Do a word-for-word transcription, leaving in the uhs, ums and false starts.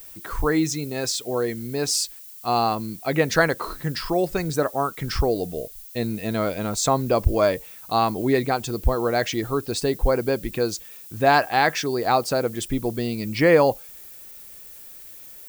craziness or a miss, um, again, trying to c- control things that aren't controllable in, in, a, in a summed up way. Um, we had gotten to the point where it actually hurt the state quite a bit because that actually, outside of just people being in jail,